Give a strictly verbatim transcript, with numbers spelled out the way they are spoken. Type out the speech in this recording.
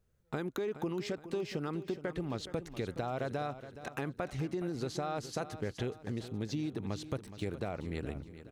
أمۍ کٔرۍ کنوُہ شیٚتھ تہٕ شُنمتھ پٮ۪ٹھ مثبت کِردار ادا تہٕ اَمہِ پتہٕ ہیٚتِن زٕساس ستھ پٮ۪ٹھ أمِس مزیٖد مثبت کِردار مِلٕنۍ۔